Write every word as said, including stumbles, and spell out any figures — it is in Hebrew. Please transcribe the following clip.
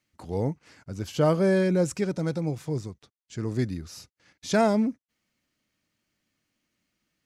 לקרוא, אז אפשר uh, להזכיר את המטמורפוזות של אובידיוס. שם